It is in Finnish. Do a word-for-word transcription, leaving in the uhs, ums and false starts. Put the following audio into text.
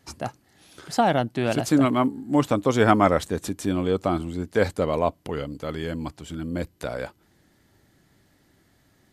sitä sairaan työlästä. Sitten siinä, mä muistan tosi hämärästi, että sitten siinä oli jotain semmoisia tehtävälappuja, mitä oli emmattu sinne mettään ja